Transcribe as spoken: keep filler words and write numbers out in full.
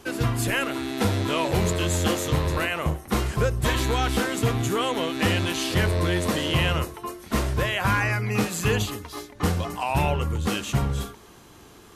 There's a tenor, the hostess a soprano, the dishwasher's a drummer, and the chef plays piano. They hire musicians for all the positions.